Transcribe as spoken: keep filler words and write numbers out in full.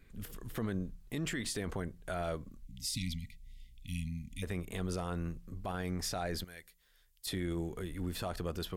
f- from an intrigue standpoint, uh, Seismic. And I think Amazon buying Seismic to, we've talked about this